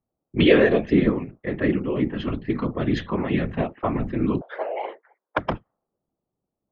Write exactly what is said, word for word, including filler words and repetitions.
Mila bederatziehun eta hirurogeita zortziko Parisko maiatza famatzen du.